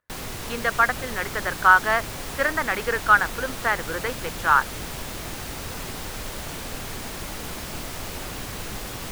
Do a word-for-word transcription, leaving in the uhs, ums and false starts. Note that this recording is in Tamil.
இந்த படத்தில் நடித்ததற்காக சிறந்த நடிகருக்கான பிலிம்பேர் விருதை பெற்றார்.